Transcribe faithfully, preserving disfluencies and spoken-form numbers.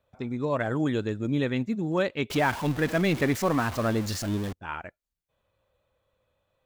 in vigore a luglio del duemilaventidue e che ha completamente riformato la legge fallimentare.